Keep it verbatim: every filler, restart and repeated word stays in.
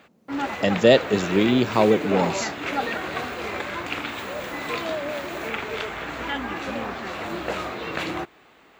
And that is really how it was.